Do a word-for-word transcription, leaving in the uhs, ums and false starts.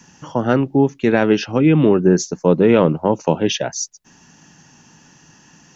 خواهند گفت که روشهای مورد استفادهی آنها فاحش است.